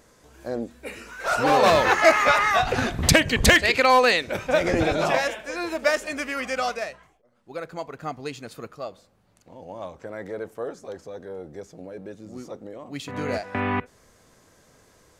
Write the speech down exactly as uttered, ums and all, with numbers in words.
And take it, take, take it. it all in. Take it in your mouth. This is the best interview we did all day. We're gonna come up with a compilation that's for the clubs. Oh wow! Can I get it first, like so I could get some white bitches we, to suck me off? We should do that.